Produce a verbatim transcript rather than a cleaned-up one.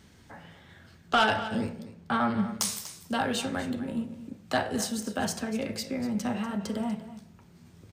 But um, that just reminded me that this was the best Target experience I've had today.